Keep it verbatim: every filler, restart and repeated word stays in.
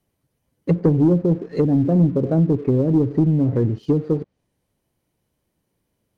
Estos dioses eran tan importantes que varios himnos religiosos